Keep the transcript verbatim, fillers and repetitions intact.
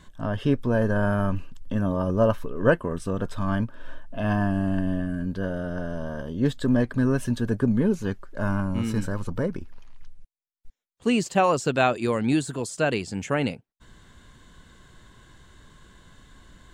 Uh, he played uh, you know a lot of records all the time, and uh, used to make me listen to the good music uh, mm. since I was a baby. Please tell us about your musical studies and training.